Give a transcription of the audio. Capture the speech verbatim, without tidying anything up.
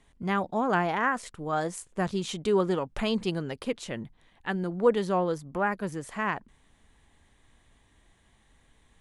Now all I asked was that he should do a little painting in the kitchen, and the wood is all as black as his hat.